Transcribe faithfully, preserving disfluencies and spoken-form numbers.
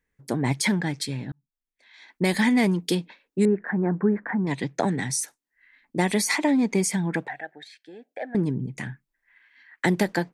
또 마찬가지예요. 내가 하나님께 유익하냐 무익하냐를 떠나서 나를 사랑의 대상으로 바라보시기 때문입니다. 안타깝게